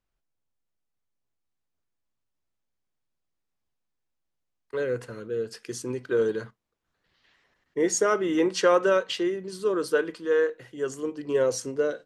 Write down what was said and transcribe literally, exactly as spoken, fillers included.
Evet abi, evet, kesinlikle öyle. Neyse abi, yeni çağda şeyimiz zor, özellikle yazılım dünyasında